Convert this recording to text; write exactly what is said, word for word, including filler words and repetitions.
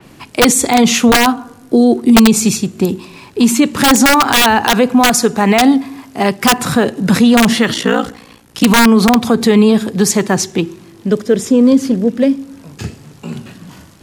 Est-ce un choix ou une nécessité? Ici présent euh, avec moi à ce panel, euh, quatre brillants chercheurs qui vont nous entretenir de cet aspect. Docteur Siné, s'il vous plaît.